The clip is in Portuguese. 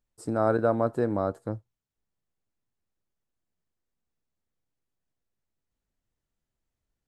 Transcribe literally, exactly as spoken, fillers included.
assim, na área da matemática.